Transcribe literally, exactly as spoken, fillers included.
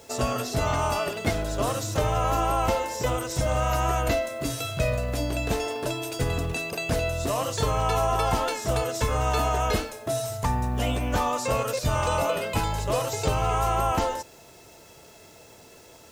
Sorsal, sorsal, sorsal. Sorsal, sorsal. Lindo sorsal, sorsal.